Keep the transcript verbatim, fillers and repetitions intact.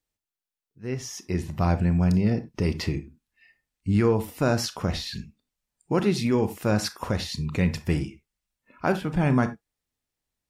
This is the Bible in one year, day two. Your first question. What is your first question going to be? I was preparing my